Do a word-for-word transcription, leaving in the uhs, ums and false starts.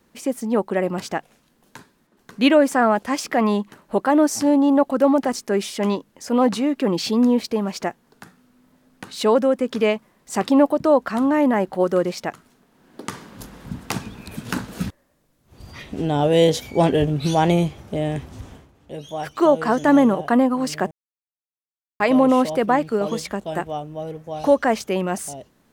施設に送られました。リロイさんは確かに他の数人の子どもたちと一緒にその住居に侵入していました。衝動的で先のことを考えない行動でした。服を買うためのお金が欲しかった。買い物をしてバイクが欲しかった。後悔しています。